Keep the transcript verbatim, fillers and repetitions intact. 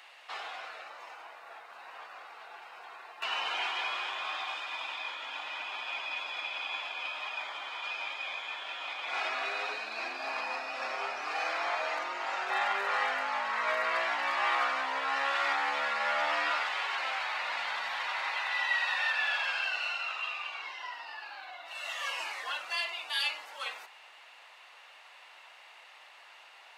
one ninety-nine point